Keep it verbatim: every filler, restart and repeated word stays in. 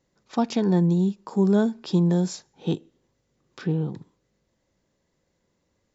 fortunately cooler kinder heads prevailed